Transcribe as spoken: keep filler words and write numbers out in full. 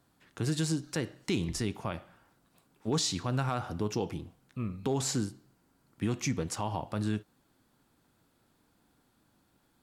可是就是在电影这一块，我喜欢他很多作品，嗯，都是比如说剧本超好，不然就是